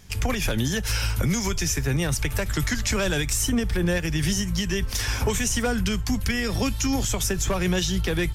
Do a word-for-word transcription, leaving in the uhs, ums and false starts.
Pour les familles, nouveauté cette année, un spectacle culturel avec ciné plein air et des visites guidées. Au festival de poupées, retour sur cette soirée magique avec